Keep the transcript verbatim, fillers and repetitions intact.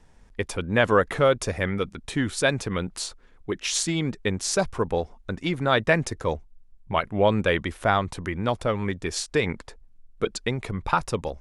It had never occurred to him that the two sentiments, which seemed inseparable and even identical, might one day be found to be not only distinct, but incompatible.